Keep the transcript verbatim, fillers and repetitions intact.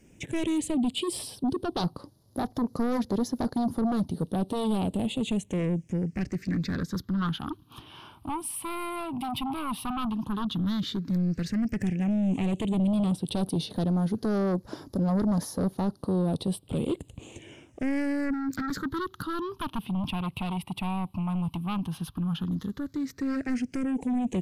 și care s-au decis după P A C. Faptul că își doresc să facă informatică, poate a atras și această parte financiară, să spunem așa. Însă, din ce îmi dau seama din colegii mei și din persoane pe care le-am alături de mine în asociație și care mă ajută până la urmă să fac acest proiect, am descoperit că nu partea financiară chiar este cea mai motivantă, să spunem așa, dintre toate, este ajutorul comunității.